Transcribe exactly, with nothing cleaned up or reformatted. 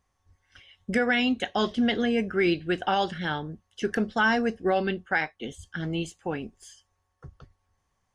Geraint ultimately agreed with Aldhelm to comply with Roman practice on these points.